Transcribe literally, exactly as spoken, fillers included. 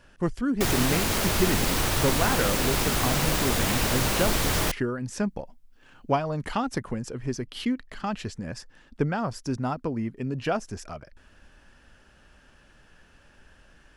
For through his innate stupidity, the latter looks upon his revenge as justice pure and simple, while in consequence of his acute consciousness, the mouse does not believe in the justice of it.